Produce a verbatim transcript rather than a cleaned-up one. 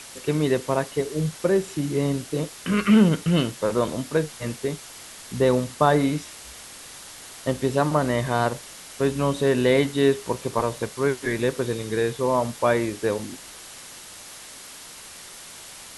Es que mire, para que un presidente, perdón, un presidente de un país empiece a manejar, pues no sé, leyes, porque para usted prohibirle pues el ingreso a un país de un